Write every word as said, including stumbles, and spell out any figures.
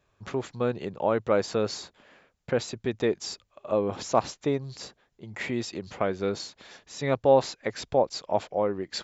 improvement in oil prices precipitates a sustained increase in prices, Singapore's exports of oil rigs